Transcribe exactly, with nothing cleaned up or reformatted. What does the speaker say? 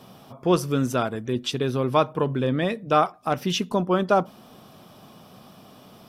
post-vânzare, deci rezolvat probleme, dar ar fi și componenta